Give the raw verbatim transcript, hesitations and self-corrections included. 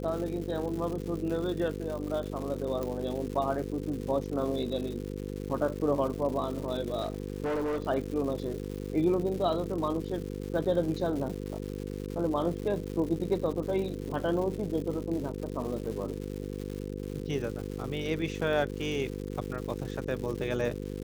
তাহলে কিন্তু এমনভাবে স্রোত নেবে যাতে আমরা সামলাতে পারবো না। যেমন পাহাড়ে প্রচুর ধস নামে ইদানিং, হঠাৎ করে হড়পা বান হয় বা বড় বড় সাইক্লোন আসে, এগুলো কিন্তু আদতে মানুষের কাছে একটা বিশাল ধাক্কা। তাহলে মানুষকে প্রকৃতিকে ততটাই ঘাটানো উচিত যতটা তুমি ধাক্কা সামলাতে পারো। জি দাদা, আমি এ বিষয়ে আর কি আপনার কথার সাথে বলতে গেলে